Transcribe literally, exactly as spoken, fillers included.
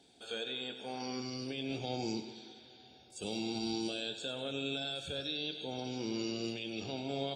فريق منهم ثم يتولى فريق منهم